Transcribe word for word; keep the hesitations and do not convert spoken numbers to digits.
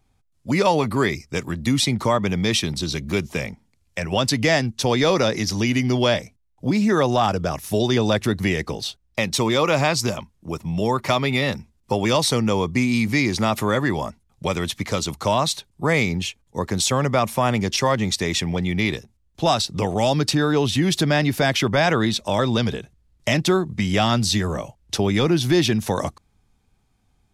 We all agree that reducing carbon emissions is a good thing. And once again, Toyota is leading the way. We hear a lot about fully electric vehicles, and Toyota has them, with more coming in. But we also know a B E V is not for everyone, whether it's because of cost, range, or concern about finding a charging station when you need it. Plus, the raw materials used to manufacture batteries are limited. Enter Beyond Zero, Toyota's vision for a